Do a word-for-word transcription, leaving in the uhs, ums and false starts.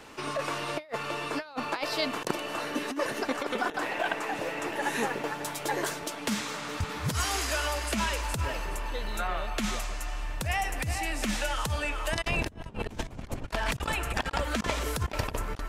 Here, no, I should... Bad bitches is the only thing.